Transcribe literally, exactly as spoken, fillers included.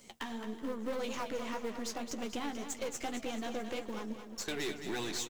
Um, we're really happy to have your perspective again. It's it's going to be another big one. It's going to be a really